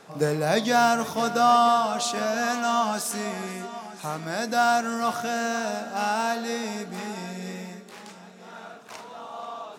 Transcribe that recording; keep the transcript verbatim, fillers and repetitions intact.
دل اگر خدا شناسی همه در رخ علی بین.